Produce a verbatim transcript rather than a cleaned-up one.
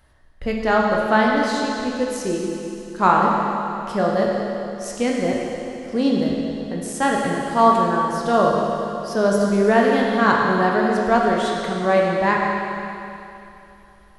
picked out the finest sheep he could see, caught it, killed it, skinned it, cleaned it, and set it in a cauldron on the stove, so as to be ready and hot whenever his brothers should come riding back.